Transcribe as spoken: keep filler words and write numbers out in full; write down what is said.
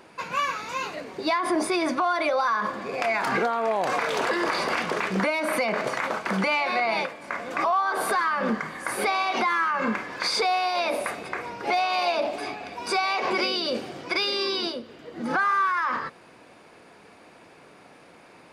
Ja sam se izborila. Bravo. Deset, devet, osam, sedam, šest, pet, četiri, tri, dva.